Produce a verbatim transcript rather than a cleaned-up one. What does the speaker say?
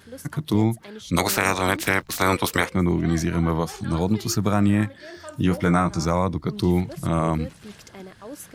Като много се радваме, че последното успяхме да организираме в Народното събрание и в пленарната зала, докато а,